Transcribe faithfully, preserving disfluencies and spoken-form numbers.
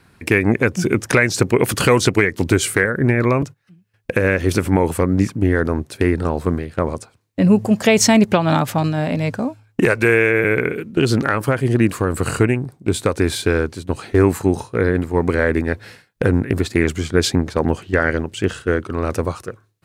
Het, het kleinste of het grootste project tot dusver in Nederland uh, heeft een vermogen van niet meer dan twee komma vijf megawatt. En hoe concreet zijn die plannen nou van uh, Eneco? Ja, de, er is een aanvraag ingediend voor een vergunning. Dus dat is, uh, het is nog heel vroeg uh, in de voorbereidingen. Een investeringsbeslissing zal nog jaren op zich uh, kunnen laten wachten.